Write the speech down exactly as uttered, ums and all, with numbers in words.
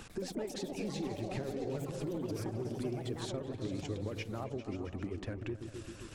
This makes it easier to carry one through than it would be if Sophocles or much novelty were to be attempted.